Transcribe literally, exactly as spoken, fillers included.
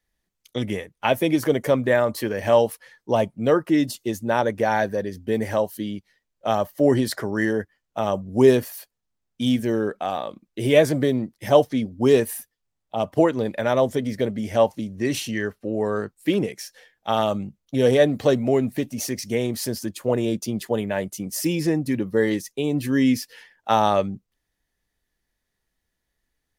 Again, I think it's going to come down to the health. Like Nurkic is not a guy that has been healthy uh, for his career uh, with either um, – he hasn't been healthy with uh, Portland, and I don't think he's going to be healthy this year for Phoenix. Um, you know, he hadn't played more than fifty-six games since the twenty eighteen twenty nineteen season due to various injuries. Um